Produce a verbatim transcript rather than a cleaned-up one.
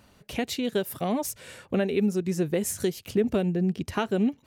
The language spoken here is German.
catchy Refrains und dann eben so diese wässrig klimpernden Gitarren.